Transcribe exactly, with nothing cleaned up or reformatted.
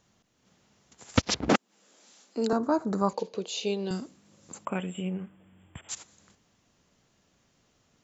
добавь два капучино в корзину